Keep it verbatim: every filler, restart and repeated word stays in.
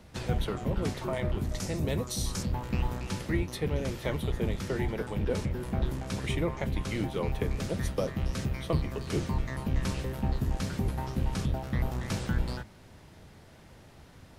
Attempts are normally timed with ten minutes. Three ten minute attempts within a thirty minute window. Of course, you don't have to use all ten minutes, but some people do.